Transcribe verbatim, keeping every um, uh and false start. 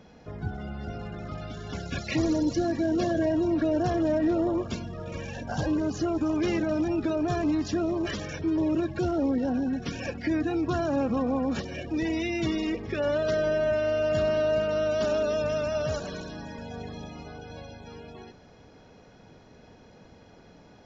그 남자가 나라는 걸 알아요. 알면서도 이러는 건 아니죠. 모를 거야 그댄 바보니까.